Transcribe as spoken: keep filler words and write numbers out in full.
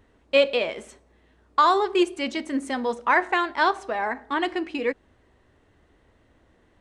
It is. All of these digits and symbols are found elsewhere on a computer.